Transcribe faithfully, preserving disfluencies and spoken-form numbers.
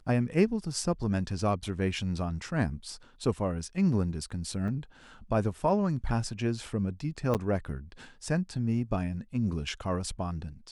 I am able to supplement his observations on tramps, so far as England is concerned, by the following passages from a detailed record sent to me by an English correspondent.